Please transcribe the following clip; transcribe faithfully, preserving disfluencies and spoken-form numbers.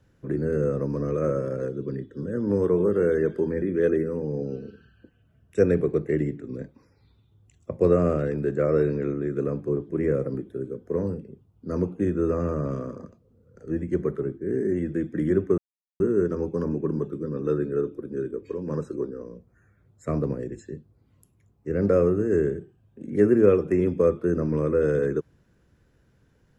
அப்படின்னு ரொம்ப நாளாக இது பண்ணிகிட்டு இருந்தேன். மோரோவர் எப்போ மாரி வேலையும் சென்னை பக்கம் தேடிக்கிட்டு இருந்தேன். அப்போ தான் இந்த ஜாதகங்கள் இதெல்லாம் புரிய ஆரம்பித்ததுக்கப்புறம் நமக்கு இதுதான் விதிக்கப்பட்டிருக்கு, இது இப்படி இருப்பது நமக்கும் நம்ம குடும்பத்துக்கும் நல்லதுங்கிறது புரிஞ்சதுக்கப்புறம் மனசு கொஞ்சம் சாந்தமாயிருச்சு. இரண்டாவது, எதிர்காலத்தையும் பார்த்து நம்மளால் இதை